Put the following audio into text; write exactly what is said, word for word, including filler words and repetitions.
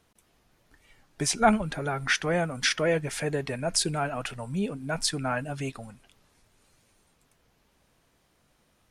Bislang unterlagen Steuern und Steuergefälle der nationalen Autonomie und nationalen Erwägungen.